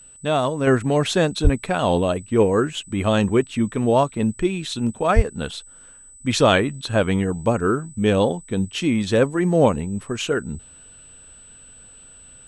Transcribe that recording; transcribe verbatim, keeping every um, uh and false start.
Now there's more sense in a cow like yours, behind which you can walk in peace and quietness, besides having your butter, milk, and cheese every morning for certain.